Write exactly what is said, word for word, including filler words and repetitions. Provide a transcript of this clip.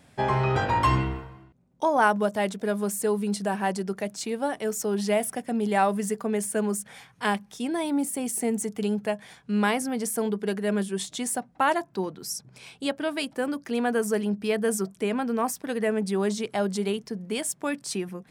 Olá, boa tarde para você, ouvinte da Rádio Educativa. Eu sou Jéssica Camille Alves e começamos aqui na M seiscentos e trinta mais uma edição do programa Justiça para Todos. E aproveitando o clima das Olimpíadas, o tema do nosso programa de hoje é o direito desportivo.